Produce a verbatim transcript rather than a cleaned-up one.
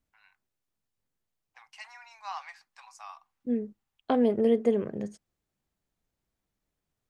でもキャニオニングは雨降ってもさ、うん。雨濡れてるもんだって。